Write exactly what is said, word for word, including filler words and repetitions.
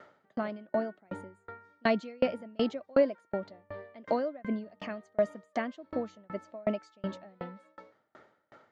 decline in oil prices. Nigeria is a major oil exporter, and oil revenue accounts for a substantial portion of its foreign exchange earnings.